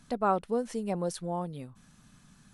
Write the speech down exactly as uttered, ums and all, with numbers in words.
About one thing I must warn you.